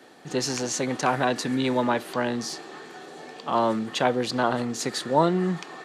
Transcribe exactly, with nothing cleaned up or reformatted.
This is the second time I had to meet one of my friends. Um, Chivers nine six one.